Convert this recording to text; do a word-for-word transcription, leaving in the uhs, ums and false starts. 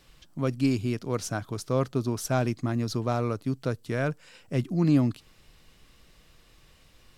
vagy gé hét országhoz tartozó szállítmányozó vállalat juttatja el egy unión